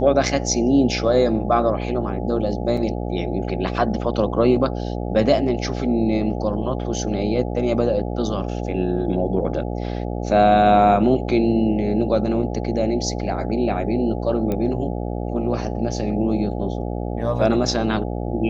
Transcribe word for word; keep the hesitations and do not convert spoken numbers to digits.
الموضوع ده خد سنين شويه من بعد رحيلهم عن الدوري الاسباني، يعني يمكن لحد فتره قريبه بدانا نشوف ان مقارنات وثنائيات تانية بدات تظهر في الموضوع ده. فممكن نقعد انا وانت كده نمسك لاعبين لاعبين نقارن ما بينهم، كل واحد مثلا يقول وجهه نظره. يلا فانا بينا. مثلا هقول